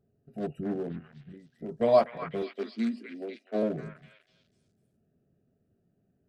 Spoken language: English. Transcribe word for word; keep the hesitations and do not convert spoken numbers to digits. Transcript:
to and he forgot about the season was forward.